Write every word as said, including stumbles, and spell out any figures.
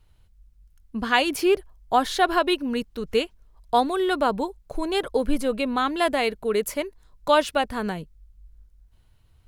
ভাইঝির অস্বাভাবিক মৃত্যুতে অমূল্যবাবু খুনের অভিযোগে মামলা দায়ের করেছেন কসবা থানায়।